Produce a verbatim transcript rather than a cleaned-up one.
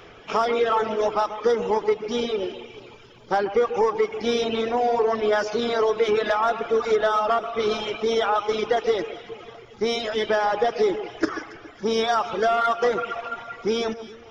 خيرا يفقهه في الدين، فالفقه في الدين نور يسير به العبد إلى ربه في عقيدته، في عبادته، في أخلاقه، في